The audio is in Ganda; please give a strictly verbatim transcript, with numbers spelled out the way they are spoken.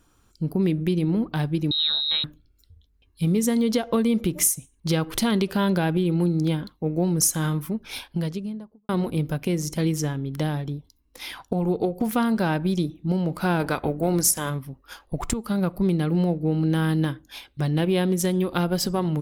nkumi bbiri mu abiri. Emizannyo gya Olympics gya kutandika nga abiri mu nnya ogw'omusanvu nga gigenda kubaamu empaka ezitali za midaali. Olwo okuva nga abiri mu mukaaga ogw'omusanvu okutuuka nga kkumi na lumu ogw'omunaana, bannabyamizannyo abasoba mu